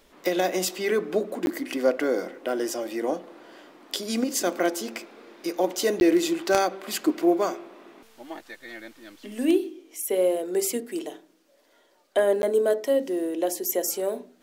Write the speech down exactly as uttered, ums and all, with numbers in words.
Elle a inspiré beaucoup de cultivateurs dans les environs qui imitent sa pratique et obtiennent des résultats plus que probants. Lui, c'est M. Kwila, un animateur de l'association